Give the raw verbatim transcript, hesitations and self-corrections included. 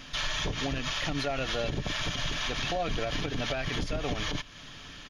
when it comes out of the, the plug that I put in the back of this other one,